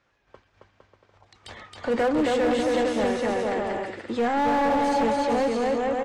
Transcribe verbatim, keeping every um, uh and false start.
Когда вышел, я все